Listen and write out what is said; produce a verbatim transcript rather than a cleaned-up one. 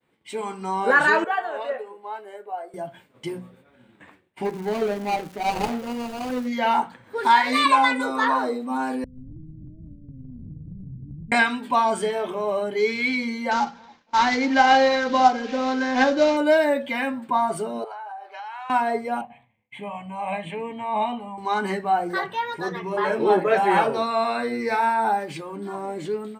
Sono nato mane vaya. Football marca hanoia. Ai no vai mare. Campus goria. Ai la bar dole dole campus lagaya. Sono sono mane vaya. Football marca hanoia. Sono sono